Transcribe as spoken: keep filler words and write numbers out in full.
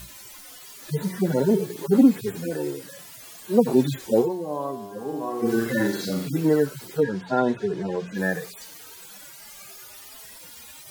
그렇게 하는 그들이 계획을 look, we just go along, go along with the kind of some years, put in time for you know, genetics.